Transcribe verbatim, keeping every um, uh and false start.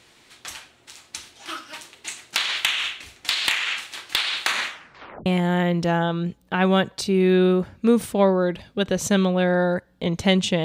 And um, I want to move forward with a similar intention.